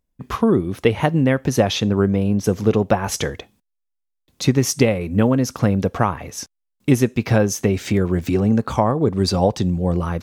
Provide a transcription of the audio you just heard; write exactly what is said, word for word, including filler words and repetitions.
prove they had in their possession the remains of Little Bastard. To this day, no one has claimed the prize. Is it because they fear revealing the car would result in more lives